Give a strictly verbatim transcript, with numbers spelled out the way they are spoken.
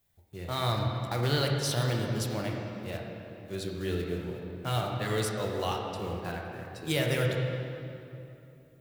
Yeah. Um, I really liked the sermon this morning. Yeah, it was a really good one. Um, there was a lot to unpack there too. Yeah, they were.